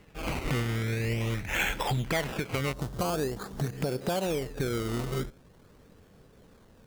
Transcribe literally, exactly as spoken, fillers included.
eh, juntarse con otros pares, despertar este,